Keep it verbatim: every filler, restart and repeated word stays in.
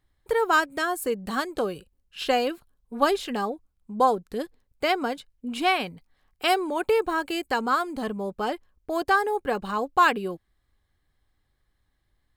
મંત્રવાદના સિદ્ધાંતોએ શૈવ, વૈષ્ણવ, બૌદ્ધ તેમજ જૈન એમ મોટે ભાગે તમામ ધર્મો પર પોતાનો પ્રભાવ પાડ્યો.